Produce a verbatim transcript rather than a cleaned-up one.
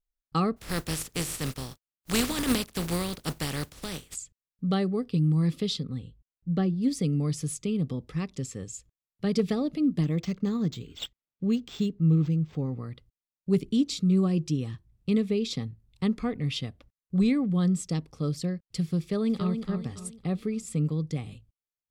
Our purpose is simple. We want to make the world a better place. By working more efficiently, by using more sustainable practices, by developing better technologies, we keep moving forward. With each new idea, innovation, and partnership, we're one step closer to fulfilling our purpose every single day.